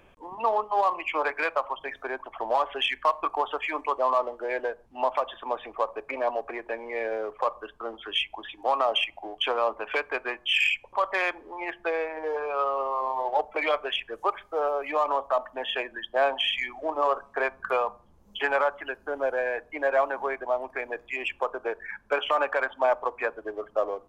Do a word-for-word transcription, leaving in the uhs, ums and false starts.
Nu, nu am niciun regret, a fost o experiență frumoasă și faptul că o să fiu întotdeauna lângă ele mă face să mă simt foarte bine. Am o prietenie foarte strânsă și cu Simona și cu celelalte fete, deci poate este uh, o perioadă și de vârstă. Eu anul ăsta am plinit șaizeci de ani și uneori cred că generațiile tânere, tinere au nevoie de mai multă energie și poate de persoane care sunt mai apropiate de vârsta lor.